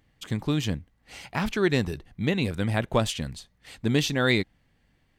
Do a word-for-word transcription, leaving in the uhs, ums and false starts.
Conclusion. After it ended, many of them had questions. The missionary